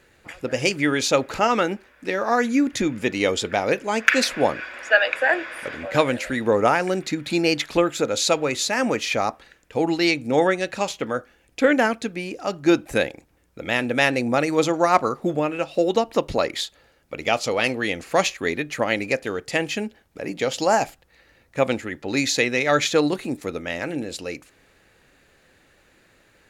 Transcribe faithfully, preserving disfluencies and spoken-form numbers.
The behavior is so common, there are YouTube videos about it, like this one. Does that make sense? But in Coventry, Rhode Island, two teenage clerks at a Subway sandwich shop, totally ignoring a customer, turned out to be a good thing. The man demanding money was a robber who wanted to hold up the place, but he got so angry and frustrated trying to get their attention that he just left. Coventry police say they are still looking for the man in his late